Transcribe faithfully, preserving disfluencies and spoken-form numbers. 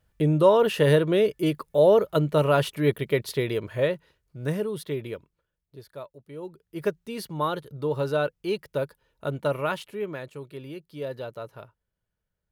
इंदौर शहर में एक और अंतर्राष्ट्रीय क्रिकेट स्टेडियम है, नेहरू स्टेडियम, जिसका उपयोग इकतीस मार्च दो हजार एक तक अंतर्राष्ट्रीय मैचों के लिए किया जाता था।